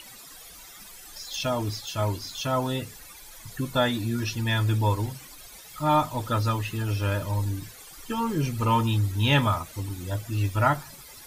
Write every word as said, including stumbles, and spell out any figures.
Strzały, strzały, strzały. Tutaj już nie miałem wyboru, a okazało się, że on już broni nie ma. To był jakiś wrak.